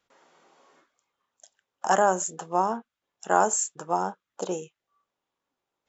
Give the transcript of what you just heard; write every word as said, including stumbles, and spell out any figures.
раз два раз два три